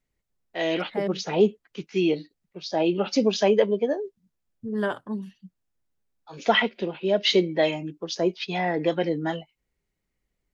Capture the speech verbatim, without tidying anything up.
آه رحت حلو. بورسعيد كتير. بورسعيد، رحتي بورسعيد قبل كده؟ لا. انصحك تروحيها بشده، يعني بورسعيد فيها جبل الملح،